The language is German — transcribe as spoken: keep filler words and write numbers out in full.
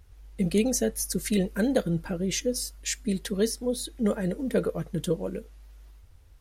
Im Gegensatz zu vielen anderen Parishes spielt Tourismus nur eine untergeordnete Rolle.